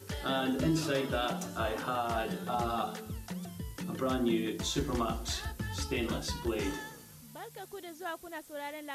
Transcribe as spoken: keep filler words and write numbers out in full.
And inside that I had a, a brand new Supermax stainless blade.